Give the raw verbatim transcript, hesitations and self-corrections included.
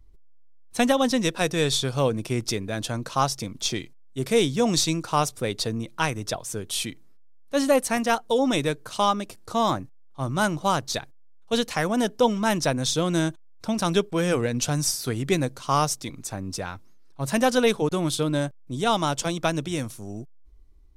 参加万圣节派对的时候，你可以简单穿 costume 去，也可以用心 cosplay 成你爱的角色去。但是在参加欧美的 Comic Con、啊、漫画展或是台湾的动漫展的时候呢，通常就不会有人穿随便的 costume 参加。哦，参加这类活动的时候呢，你要么穿一般的便服，